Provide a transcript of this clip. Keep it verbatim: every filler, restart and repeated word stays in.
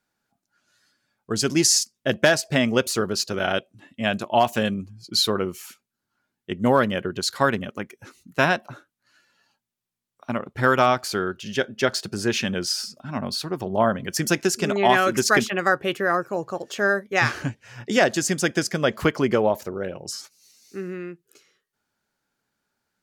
or is at least at best paying lip service to that, and often sort of ignoring it or discarding it. Like that, I don't know, paradox or ju- juxtaposition is, I don't know, sort of alarming. It seems like this can, you know, off, expression this can, of our patriarchal culture. Yeah. Yeah. It just seems like this can like quickly go off the rails. Mm-hmm.